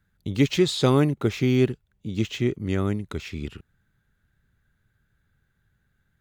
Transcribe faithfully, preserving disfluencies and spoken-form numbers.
یہِ چھِ سٲنۍ کٔشیٖر یہِ چھِ میٲنۍ کٔشیٖر۔